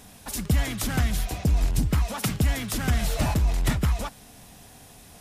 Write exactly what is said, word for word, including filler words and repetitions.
Watch the game change. Watch the game change.